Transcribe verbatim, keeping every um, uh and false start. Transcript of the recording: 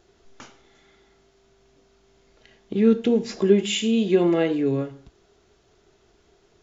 ютуб включи е мое